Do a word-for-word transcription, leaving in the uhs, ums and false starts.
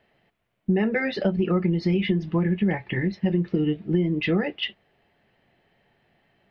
Members of the organization's board of directors have included Lynn Jurich,